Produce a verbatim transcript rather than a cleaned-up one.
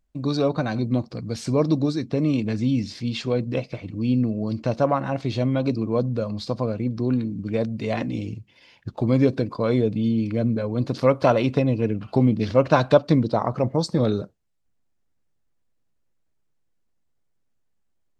الجزء الاول كان عاجبني اكتر، بس برضو الجزء التاني لذيذ، فيه شويه ضحك حلوين. وانت طبعا عارف هشام ماجد والواد مصطفى غريب دول بجد يعني. الكوميديا التلقائيه دي جامده. وانت اتفرجت على ايه تاني غير الكوميدي؟ اتفرجت على الكابتن بتاع اكرم حسني ولا لا؟